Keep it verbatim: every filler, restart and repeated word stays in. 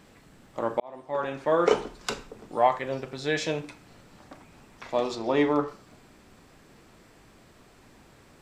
Put our bottom part in first, rock it into position, close the lever,